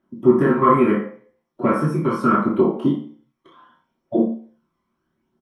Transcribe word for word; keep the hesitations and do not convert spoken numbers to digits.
Poter guarire qualsiasi persona tu tocchi, o